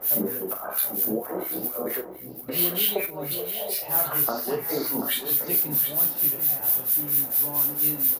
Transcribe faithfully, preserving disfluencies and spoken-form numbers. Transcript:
Your immediate life have this sense that Dickens wants you to have of being drawn in